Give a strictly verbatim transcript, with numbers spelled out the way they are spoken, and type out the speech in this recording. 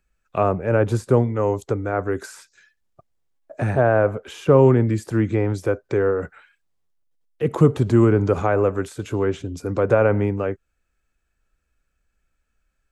Um, and I just don't know if the Mavericks have shown in these three games that they're equipped to do it in the high leverage situations. And by that, I mean like